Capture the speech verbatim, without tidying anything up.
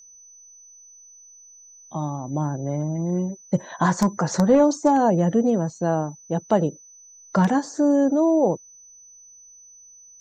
ああ、まあね。で、あ、そっか、それをさ、やるにはさ、やっぱり、ガラスの